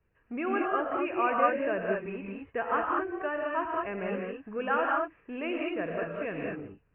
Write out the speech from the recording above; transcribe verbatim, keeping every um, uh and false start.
میون ٲخری آرڈر کر رِپیٖٹ تہٕ اتھ مَنٛز کر ہتھ ایم ایل گُلابس لیٚنٛبۍ شربت شٲمِل۔